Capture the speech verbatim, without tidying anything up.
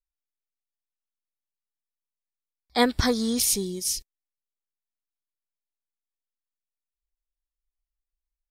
Empieces.